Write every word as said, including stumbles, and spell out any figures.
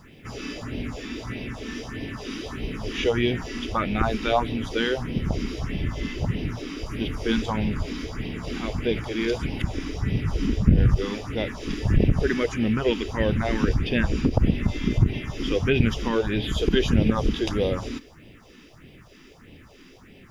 I'll show you. It's about nine thousandths there. Just depends on how thick it is. There we go. Got pretty much in the middle of the card. Now we're at ten. So a business card is sufficient enough to uh,